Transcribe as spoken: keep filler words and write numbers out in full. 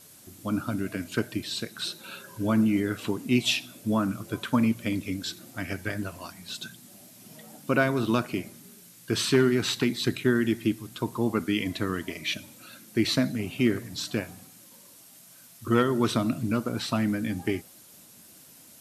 one hundred fifty-six, one year for each one of the twenty paintings I had vandalized. But I was lucky. The Syria state security people took over the interrogation. They sent me here instead. Ger was on another assignment in Beirut.